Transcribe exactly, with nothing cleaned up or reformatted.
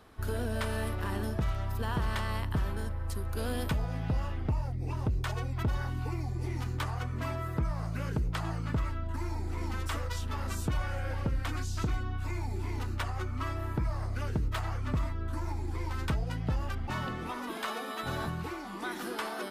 Good, I look fly, I look too good.